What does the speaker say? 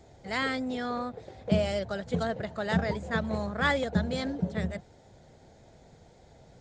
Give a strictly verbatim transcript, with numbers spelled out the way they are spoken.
el año, eh, con los chicos de preescolar realizamos radio también, ya que